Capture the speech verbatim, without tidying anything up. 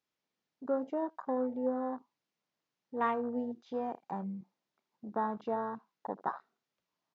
George Collier, Lai Weijie, and Balraj Gopal.